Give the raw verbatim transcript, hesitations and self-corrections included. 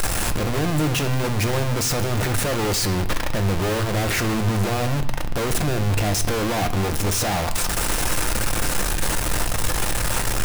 And when Virginia joined the Southern Confederacy and the war had actually begun, both men cast their lot with the South.